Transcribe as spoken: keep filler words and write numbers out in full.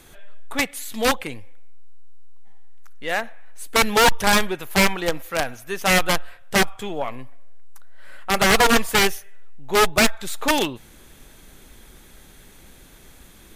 quit smoking. Yeah? Spend more time with the family and friends. These are the top two one. And the other one says, go back to school.